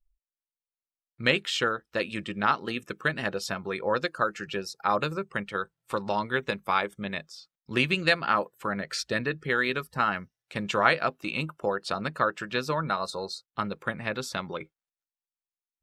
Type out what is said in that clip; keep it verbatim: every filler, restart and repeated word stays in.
Make sure that you do not leave the printhead assembly or the cartridges out of the printer for longer than five minutes. Leaving them out for an extended period of time can dry up the ink ports on the cartridges or nozzles on the printhead assembly.